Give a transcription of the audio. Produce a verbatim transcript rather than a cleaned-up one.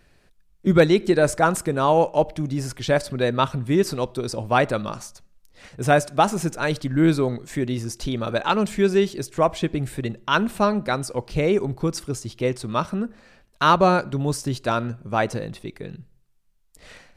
überleg dir das ganz genau, ob du dieses Geschäftsmodell machen willst und ob du es auch weitermachst. Das heißt, was ist jetzt eigentlich die Lösung für dieses Thema? Weil an und für sich ist Dropshipping für den Anfang ganz okay, um kurzfristig Geld zu machen, aber du musst dich dann weiterentwickeln.